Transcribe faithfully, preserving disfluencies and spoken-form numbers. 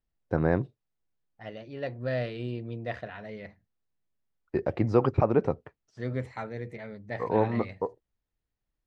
تمام. هلاقي لك بقى ايه مين داخل عليا؟ اكيد زوجة حضرتك. زوجة حضرتي قامت داخلة ام عليا.